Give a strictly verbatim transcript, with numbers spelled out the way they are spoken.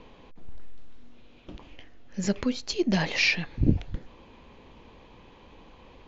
запусти дальше